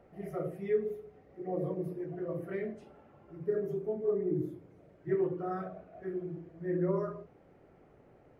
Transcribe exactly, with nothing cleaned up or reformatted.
desafios que nós vamos ter pela frente e temos o compromisso de lutar pelo melhor